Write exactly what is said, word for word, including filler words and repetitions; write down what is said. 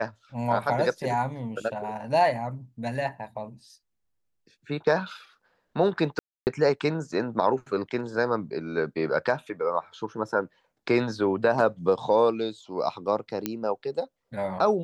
كهف ما على حد جاب خلاص يا سيرة عم، مش بنات ه- لا يا عم بلاها خالص. في كهف ممكن تلاقي كنز. انت معروف الكنز دايما ب- اللي بيبقى كهف بيبقى محشور فيه مثلا كنز وذهب خالص واحجار كريمه وكده. اه. او